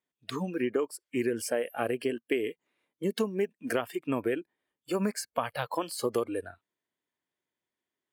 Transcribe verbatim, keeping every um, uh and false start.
ᱫᱷᱩᱢ ᱨᱤᱰᱚᱠᱥ ᱤᱨᱟᱹᱞ ᱥᱟᱭ ᱟᱨᱮᱜᱮᱞ ᱯᱮ ᱧᱩᱛᱩᱢ ᱢᱤᱫ ᱜᱨᱟᱯᱷᱤᱠ ᱱᱳᱵᱮᱞ ᱭᱳᱢᱮᱠᱥ ᱯᱟᱦᱴᱟ ᱠᱷᱚᱱ ᱥᱚᱫᱚᱨ ᱞᱮᱱᱟ ᱾